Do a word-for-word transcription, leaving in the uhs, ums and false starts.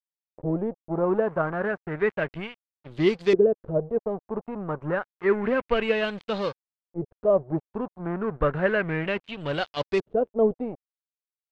खोलीत पुरवल्या जाणाऱ्या सेवेसाठी वेगवेगळ्या खाद्य संस्कृतींमधल्या एवढ्या पर्यायांसह इतका विस्तृत मेनू बघायला मिळण्याची मला अपेक्षाच नव्हती.